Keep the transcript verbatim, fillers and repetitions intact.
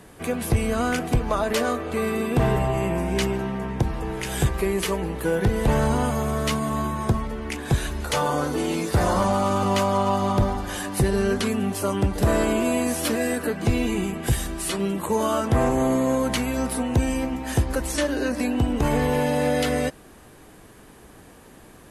kiếm siar ki mariake cây rong karia khali kha chel din sang thei se ka di sung khwa nu dil chung in ka chel ding